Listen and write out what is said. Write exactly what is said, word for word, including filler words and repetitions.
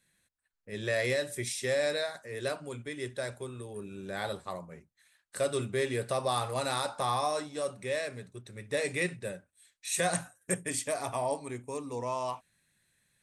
العيال في الشارع لموا البلي بتاعي كله، العيال الحرامية خدوا البلي طبعا، وانا قعدت اعيط جامد، كنت متضايق جدا. شقة شقة عمري كله راح.